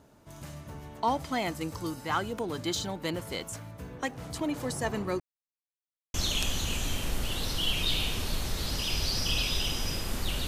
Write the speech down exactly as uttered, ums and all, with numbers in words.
All plans include valuable additional benefits, like twenty-four seven road.